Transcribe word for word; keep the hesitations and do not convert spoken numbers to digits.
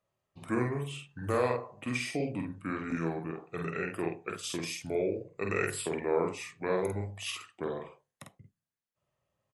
Gunners na de soldenperiode en enkel Extra Small en Extra Large waren nog beschikbaar.